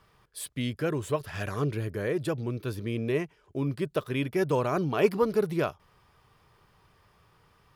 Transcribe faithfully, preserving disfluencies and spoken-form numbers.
Speaker اس وقت حیران رہ گئے جب منتظمین نے ان کی تقریر کے دوران مائیک بند کر دیا۔